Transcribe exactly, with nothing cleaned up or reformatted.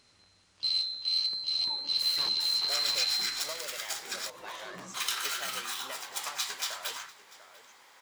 Suits. One of the lower than average level guns. This has a less responsive charge.